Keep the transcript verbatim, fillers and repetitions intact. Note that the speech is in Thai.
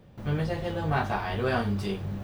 มันไม่ใช่แค่เรื่องมาสายด้วยเอาจริงๆ